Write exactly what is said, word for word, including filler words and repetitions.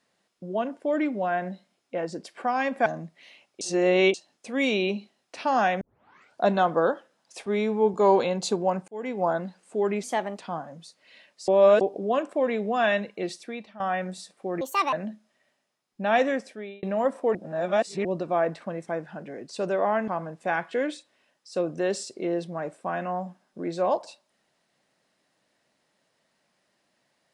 one forty-one as its prime function is a three times a number. three will go into one forty-one forty-seven times. So one forty-one is three times forty-seven. Neither three nor forty-seven will divide twenty-five hundred. So there are common factors. So this is my final result.